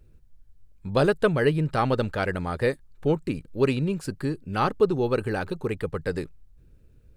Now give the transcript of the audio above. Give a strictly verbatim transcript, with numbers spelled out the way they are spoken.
பலத்த மழையின் தாமதம் காரணமாக போட்டி ஒரு இன்னிங்ஸுக்கு நாற்பது ஓவர்களாக குறைக்கப்பட்டது.